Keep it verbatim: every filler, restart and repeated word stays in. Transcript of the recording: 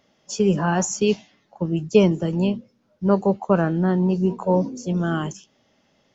kiri hasi ku bigendanye no gukorana n'ibigo by'imari